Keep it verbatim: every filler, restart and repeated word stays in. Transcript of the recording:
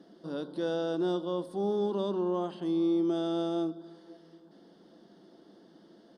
كان غفورا رحيما